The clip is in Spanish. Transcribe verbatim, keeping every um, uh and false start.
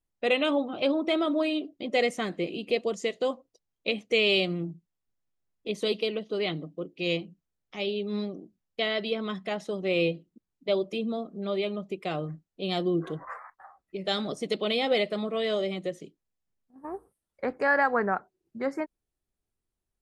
Pero no, es un, es un tema muy interesante y que, por cierto, este, eso hay que irlo estudiando porque hay mm, cada día más casos de, de autismo no diagnosticado en adultos. Y estamos, si te pones a ver, estamos rodeados de gente así. Ujú. Es que ahora, bueno, yo siento